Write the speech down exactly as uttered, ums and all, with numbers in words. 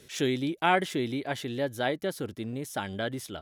शैली आड शैली आशिल्ल्या जायत्या सर्तींनी सांडा दिसला.